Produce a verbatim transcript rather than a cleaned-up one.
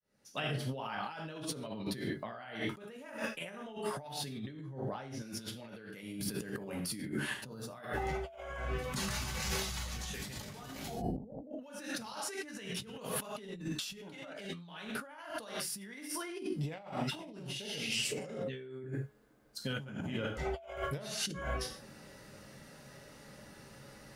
Like, it's wild. I know some of them too, all right? But they have Animal Crossing New Horizons as one of their games that they're going to. So it's all right. Was it toxic because they killed a fucking chicken in Minecraft? Like, seriously? Yeah. Holy shit, dude. It's gonna be a...